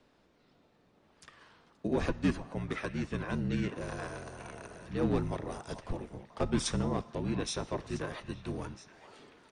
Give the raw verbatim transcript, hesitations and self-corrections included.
وأحدثكم بحديث عني آه لأول مرة أذكره. قبل سنوات طويلة سافرت إلى إحدى الدول